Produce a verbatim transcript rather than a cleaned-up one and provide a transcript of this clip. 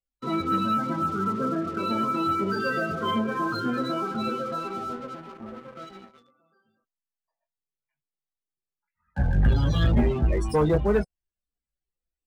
La historia puede